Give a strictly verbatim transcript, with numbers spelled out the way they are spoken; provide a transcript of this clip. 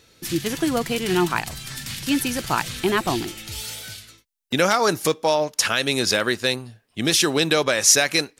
Be physically located in Ohio. T N Cs apply. In-app only. You know how in football, timing is everything? You miss your window by a second,